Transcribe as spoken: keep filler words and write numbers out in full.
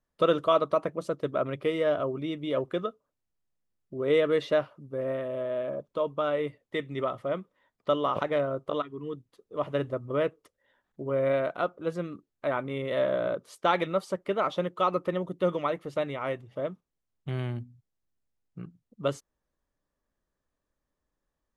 تختار القاعدة بتاعتك مثلا تبقى أمريكية أو ليبي أو كده. وإيه يا باشا، ب... بتقعد بقى إيه تبني بقى، فاهم؟ تطلع حاجة، تطلع جنود، واحدة للدبابات. ولازم يعني آه، تستعجل نفسك كده عشان القاعدة التانية ممكن تهجم عليك في ثانية عادي، فاهم؟ امم بس